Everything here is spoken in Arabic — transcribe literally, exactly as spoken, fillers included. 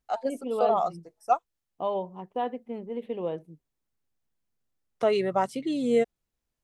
تنزلي اخس في بسرعة الوزن. قصدك صح؟ اه، هتساعدك تنزلي في الوزن. طيب ابعتيلي